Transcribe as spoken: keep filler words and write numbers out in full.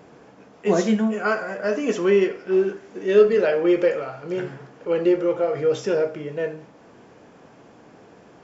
it's, I didn't know. I I think it's way a little bit like way back lah. I mean, uh-huh. when they broke up, he was still happy, and then